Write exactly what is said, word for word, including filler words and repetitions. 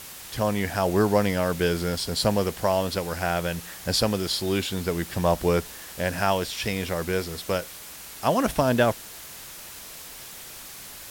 telling you how we're running our business and some of the problems that we're having and some of the solutions that we've come up with and how it's changed our business. But I want to find out